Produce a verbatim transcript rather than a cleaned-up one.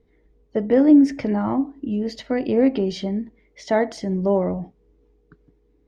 The Billings Canal, used for irrigation, starts in Laurel.